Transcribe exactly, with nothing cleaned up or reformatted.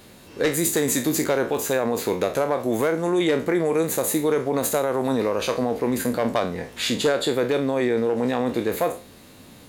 Există instituții care pot să ia măsuri, dar treaba guvernului e în primul rând să asigure bunăstarea românilor, așa cum au promis în campanie. Și ceea ce vedem noi în România în momentul de față,